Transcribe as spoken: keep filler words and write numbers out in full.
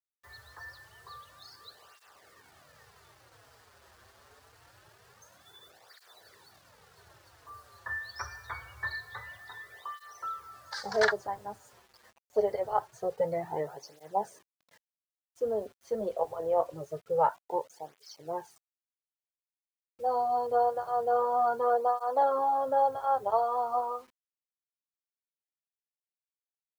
おはようございます。それでは蒼天礼拝を始めます。罪、罪重荷を除くはを賛美します。ララララララララララ